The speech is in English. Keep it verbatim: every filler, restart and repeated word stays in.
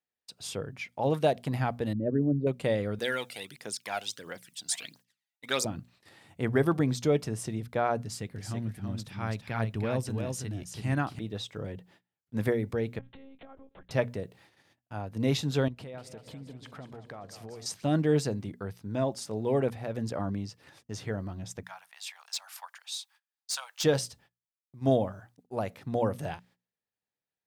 surge. All of that can happen and everyone's okay, or they're okay because God is their refuge and strength. It goes on. A river brings joy to the city of God, the sacred home of the Most High. God dwells in that city. It cannot be destroyed. From the very break of day, God will protect it. Uh, the nations are in chaos. Their kingdoms crumble. God's voice thunders and the earth melts. The Lord of heaven's armies is here among us. The God of Israel is our fortress. So just more, like more of that.